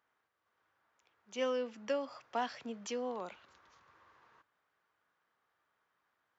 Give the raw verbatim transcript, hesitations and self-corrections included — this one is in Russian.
делаю вдох пахнет dior